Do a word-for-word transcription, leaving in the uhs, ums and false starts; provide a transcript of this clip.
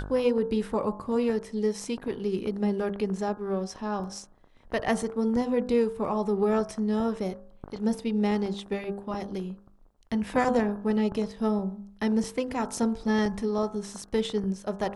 way would be for Okoyo to live secretly in my Lord Genzaburo's house, but as it will never do for all the world to know of it, it must be managed very quietly. And further, when I get home, I must think out some plan to lull the suspicions of that